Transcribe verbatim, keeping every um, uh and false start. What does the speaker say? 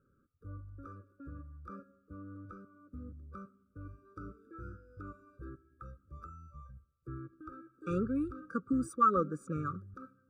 Angry, Kapu swallowed the snail.